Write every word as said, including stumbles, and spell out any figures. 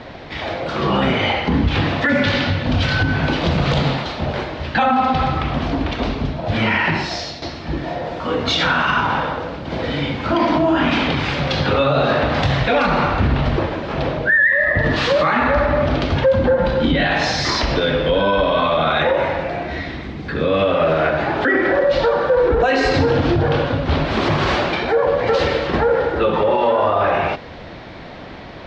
Free. Come. Yes. Good job. Good boy. Good. Come on. Fine. Yes. Good boy. Good. Free. Place. Good boy.